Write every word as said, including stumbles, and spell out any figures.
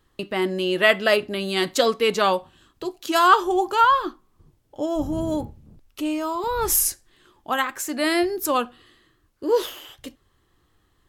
पहननी, red light नहीं है, चलते जाओ, तो क्या होगा? ओहो, केओस और एक्सीडेंट्स और